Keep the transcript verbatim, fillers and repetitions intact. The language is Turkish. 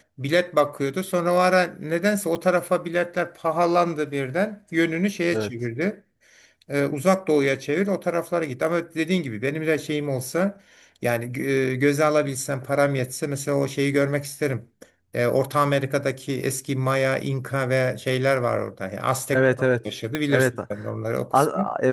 Bilet bakıyordu. Sonra o ara nedense o tarafa biletler pahalandı birden. Yönünü şeye Evet. çevirdi. Ee, uzak doğuya çevir, o taraflara git. Ama dediğin gibi benim de şeyim olsa, yani gö- göze alabilsem, param yetse, mesela o şeyi görmek isterim. Ee, Orta Amerika'daki eski Maya, İnka ve şeyler var orada. Yani Aztekler Evet, orada evet. yaşadı, Evet. bilirsin sen de onları, o A- kısmı. a-